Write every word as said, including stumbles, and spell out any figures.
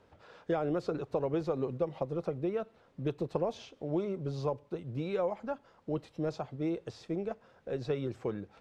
يعني مثلا الترابيزه اللي قدام حضرتك ديت بتترش وبالظبط دقيقه واحده وتتمسح بالاسفنجه زي الفل.